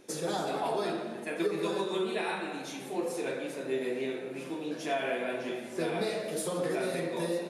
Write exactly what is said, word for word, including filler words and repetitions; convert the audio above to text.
No, poi, certo che dopo duemila anni dici forse la Chiesa deve ricominciare a evangelizzare. Per me che sono credente